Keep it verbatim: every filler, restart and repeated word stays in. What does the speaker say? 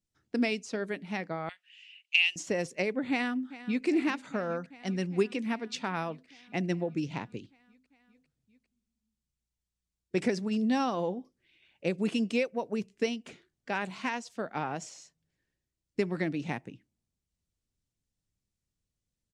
the maidservant Hagar and says, Abraham, you can have her, and then we can have a child, and then we'll be happy. Because we know if we can get what we think God has for us, then we're going to be happy.